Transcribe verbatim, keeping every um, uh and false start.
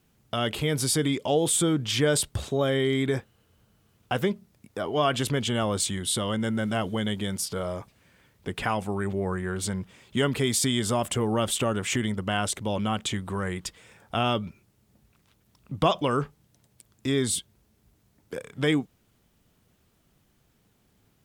Uh, Kansas City also just played, I think, well, I just mentioned L S U, so, and then, then that win against uh, the Cavalry Warriors. And U M K C is off to a rough start of shooting the basketball, not too great. Um, Butler is, they,